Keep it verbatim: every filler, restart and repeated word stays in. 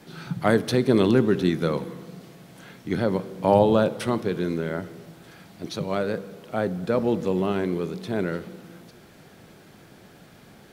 I've taken a liberty, though. You have all that trumpet in there, and so I, I doubled the line with a tenor.